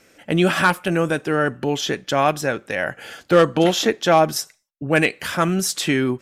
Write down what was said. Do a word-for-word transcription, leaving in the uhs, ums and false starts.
And you have to know that there are bullshit jobs out there. There are bullshit jobs when it comes to